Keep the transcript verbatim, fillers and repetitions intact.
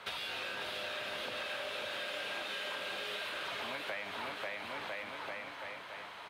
Mới tiền, mới tiền, mới tiền, mới tiền, mới tiền, mới tiền.